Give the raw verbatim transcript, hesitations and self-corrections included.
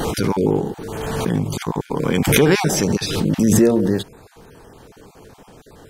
entrou, entrou em decadência neste diz ele, desde